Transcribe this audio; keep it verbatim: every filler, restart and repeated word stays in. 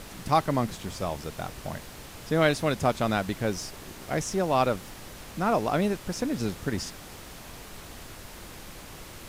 talk amongst yourselves at that point. So anyway, I just want to touch on that because I see a lot of, not a lot, I mean, the percentage is pretty